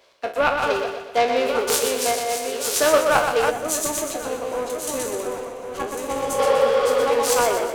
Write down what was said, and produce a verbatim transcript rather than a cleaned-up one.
Abruptly, their movement ceased, so abruptly that the stoppage of the order to had the conversation become silent.